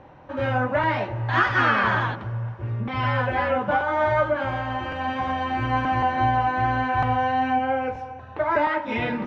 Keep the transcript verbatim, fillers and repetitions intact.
The right. Uh-uh. Now that'll ball us back in.